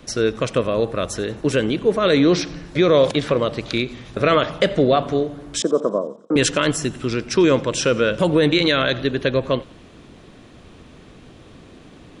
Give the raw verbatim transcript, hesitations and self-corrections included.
kosztowało pracy urzędników, ale już Biuro Informatyki w ramach ePUAP-u przygotowało. Mieszkańcy, którzy czują potrzebę pogłębienia jak gdyby tego kontaktu,